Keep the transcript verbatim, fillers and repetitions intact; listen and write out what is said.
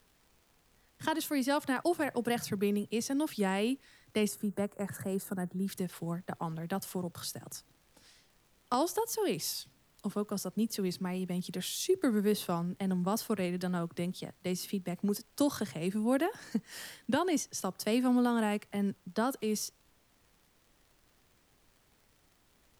Ga dus voor jezelf naar of er oprecht verbinding is en of jij deze feedback echt geeft vanuit liefde voor de ander. Dat vooropgesteld. Als dat zo is, of ook als dat niet zo is, maar je bent je er super bewust van en om wat voor reden dan ook denk je, deze feedback moet toch gegeven worden, dan is stap twee van belangrijk en dat is